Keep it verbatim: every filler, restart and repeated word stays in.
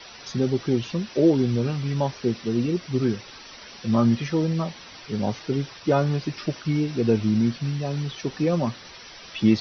Size bakıyorsun, o oyunların remastered'ları gelip duruyor. Bunlar müthiş oyunlar. Remastered gelmesi çok iyi ya da remake'inin gelmesi çok iyi ama P S